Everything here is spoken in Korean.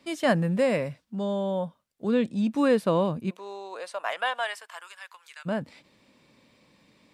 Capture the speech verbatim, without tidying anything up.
이지 않는데 뭐 오늘 이 부에서 이 부에서 말말말해서 다루긴 할 겁니다만